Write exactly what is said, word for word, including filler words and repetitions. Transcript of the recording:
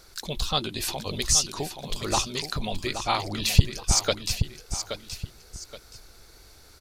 Contraint de défendre Mexico contre l'armée commandée par Winfield Scott.